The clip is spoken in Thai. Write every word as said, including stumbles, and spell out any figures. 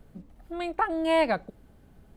ไม่ตั้งแง่กับ